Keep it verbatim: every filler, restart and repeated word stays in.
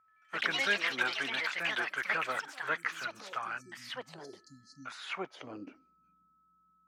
The convention has been extended to cover Liechtenstein, Switzerland. Switzerland.